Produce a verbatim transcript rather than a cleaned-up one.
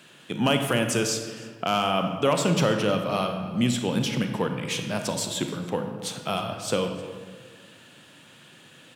Mike Francis, um, they're also in charge of uh, musical instrument coordination. That's also super important. Uh, so